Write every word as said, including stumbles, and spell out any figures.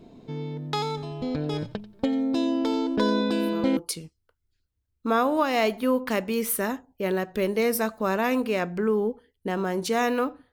Maua ya juu kabisa yanapendeza kwa rangi ya bluu na manjano